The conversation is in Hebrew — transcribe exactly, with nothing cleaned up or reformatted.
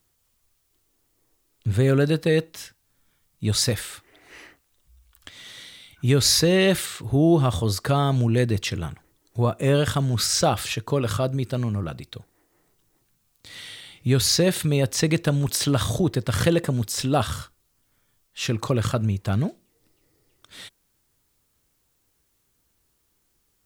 ויולדת את יוסף. יוסף הוא החוזקה המולדת שלנו. הוא הערך המוסף שכל אחד מאיתנו נולד איתו. יוסף מייצג את המוצלחות, את החלק המוצלח של כל אחד מאיתנו.